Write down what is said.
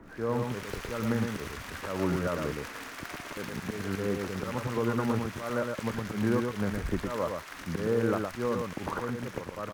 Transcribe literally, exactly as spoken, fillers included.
Especialmente está vulnerable. Desde que entramos al gobierno municipal hemos entendido que necesitaba de la acción urgente por parte